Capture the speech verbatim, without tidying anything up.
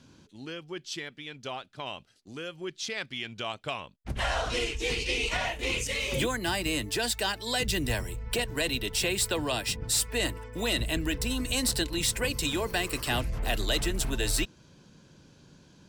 live with champion dot com. live with champion dot com. L E D E N B C. Your night in just got legendary. Get ready to chase the rush, spin, win, and redeem instantly straight to your bank account at Legends with a Z.